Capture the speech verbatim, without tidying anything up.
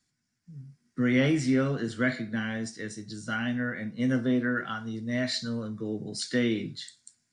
Breazeal is recognized as a designer and innovator on the national and global stage.